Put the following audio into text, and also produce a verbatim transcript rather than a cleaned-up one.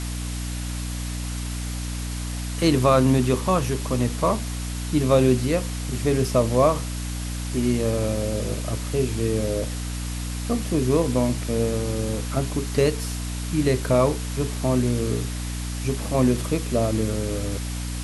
Et il va me dire, oh, je connais pas. Il va le dire, je vais le savoir. Et euh, après, je vais, euh, comme toujours, donc euh, un coup de tête, il est K O. Je prends le, je prends le truc là, le